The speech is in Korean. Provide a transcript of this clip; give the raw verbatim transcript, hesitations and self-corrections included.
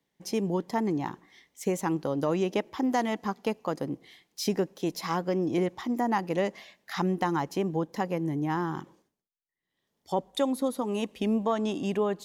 하지 못하느냐? 세상도 너희에게 판단을 받겠거든 지극히 작은 일 판단하기를 감당하지 못하겠느냐? 법정 소송이 빈번히 이루어져